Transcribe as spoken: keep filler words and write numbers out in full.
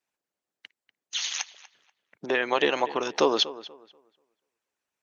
De memoria no me acuerdo de todos.